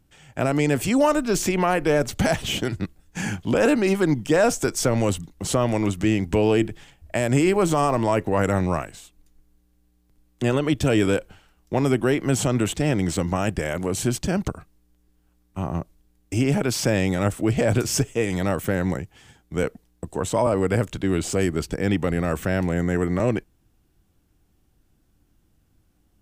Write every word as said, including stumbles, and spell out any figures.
And I mean, if you wanted to see my dad's passion, let him even guess that someone was, someone was being bullied, and he was on him like white on rice. And let me tell you that one of the great misunderstandings of my dad was his temper. Uh, he had a saying, and we had a saying in our family that, of course, all I would have to do is say this to anybody in our family, and they would have known it.